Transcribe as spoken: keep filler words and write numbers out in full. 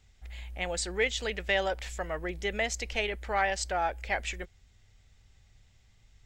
and was originally developed from a redomesticated pariah stock captured in